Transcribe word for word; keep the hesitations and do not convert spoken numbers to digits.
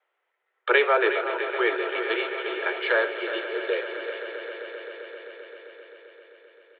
Prevalevano quelle riferibili a cerchi di vedette.